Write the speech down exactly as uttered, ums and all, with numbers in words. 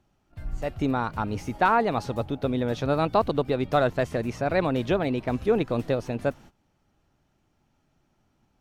Settima a Miss Italia, ma soprattutto millenovecentottantotto, doppia vittoria al Festival di Sanremo nei giovani, nei campioni con Teo Senza